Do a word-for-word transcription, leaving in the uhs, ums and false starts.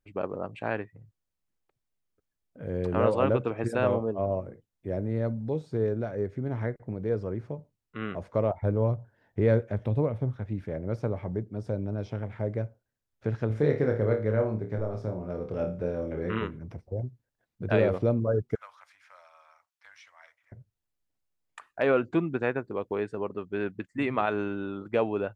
مش بقى, بقى مش عارف يعني. آه، انا لو صغير كنت قلبت فيها بحسها لو مملة. اه يعني بص، لا هي في منها حاجات كوميديه ظريفه، امم. افكارها حلوه. هي بتعتبر افلام خفيفه، يعني مثلا لو حبيت مثلا ان انا اشغل حاجه في الخلفيه كده كباك جراوند كده، مثلا وانا بتغدى وانا امم. باكل، انت فاهم، بتبقى ايوه. افلام لايت كده وخفيفه، تمشي معاك يعني. ايوه التون بتاعتها بتبقى كويسه برضه، ب- بتليق مع الجو ده.